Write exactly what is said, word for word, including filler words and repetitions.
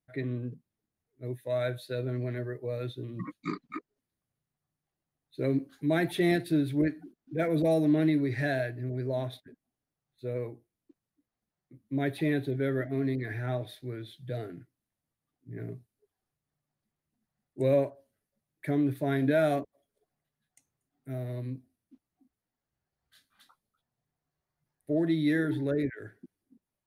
in oh five, seven, whenever it was. And so my chances with that was all the money we had, and we lost it. So my chance of ever owning a house was done, you know. Well, come to find out, um, forty years later,